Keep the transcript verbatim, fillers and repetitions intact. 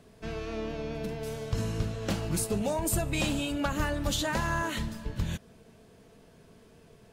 Gusto mong sabihing mahal mo siya,